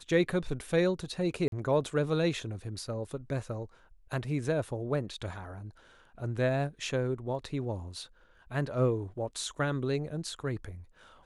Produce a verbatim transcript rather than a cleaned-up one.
Jacob had failed to take in God's revelation of himself at Bethel, and he therefore went to Haran, and there showed what he was. And oh, what scrambling and scraping!